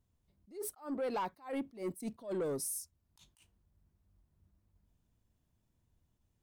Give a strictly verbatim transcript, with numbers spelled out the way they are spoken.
Dis umbrella carry plenty colours